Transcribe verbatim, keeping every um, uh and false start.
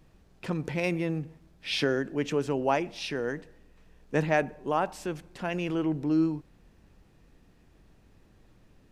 companion shirt, which was a white shirt that had lots of tiny little blue